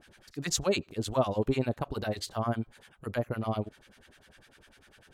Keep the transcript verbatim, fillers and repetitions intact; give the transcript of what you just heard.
this week as well. It'll be in a couple of days' time. Rebecca and I